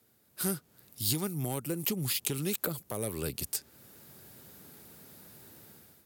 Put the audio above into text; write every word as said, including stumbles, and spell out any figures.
ہاں یِمن ماڈلن چھُ مُشکِل نٕے کانٛہہ پلو لٲگِتھ